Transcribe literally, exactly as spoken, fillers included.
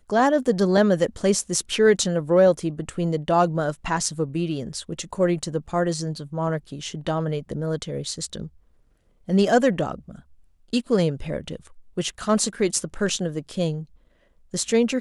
Glad of the dilemma that placed this Puritan of royalty between the dogma of passive obedience, which according to the partisans of monarchy should dominate the military system, and the other dogma, equally imperative, which consecrates the person of the king, the stranger